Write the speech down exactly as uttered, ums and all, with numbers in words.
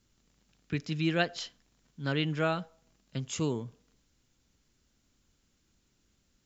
Pritiviraj Narendra and Choor